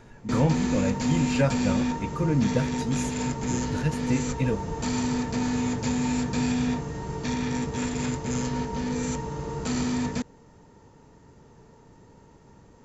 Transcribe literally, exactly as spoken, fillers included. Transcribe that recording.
grandit dans la ville jardin et colonie d'artistes de Dresde-Hellerau.